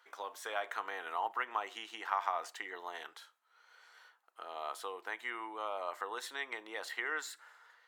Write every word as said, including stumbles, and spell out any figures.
Club, say I come in, and I'll bring my hee-hee-ha-has to your land. Uh, so thank you uh, for listening, and yes, here's